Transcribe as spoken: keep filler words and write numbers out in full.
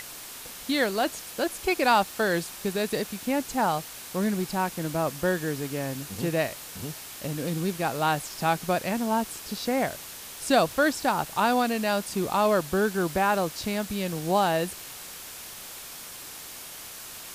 Here, let's let's kick it off first, because as if you can't tell, we're going to be talking about burgers again mm-hmm. today. Mm-hmm. And, and we've got lots to talk about and lots to share. So first off, I want to announce who our burger battle champion was.